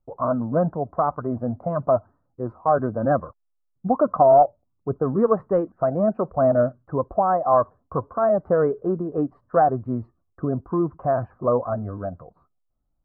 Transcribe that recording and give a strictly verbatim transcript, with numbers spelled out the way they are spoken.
on rental properties in Tampa is harder than ever. Book a call with the Real Estate Financial Planner to apply our proprietary eighty-eight strategies to improve cash flow on your rentals.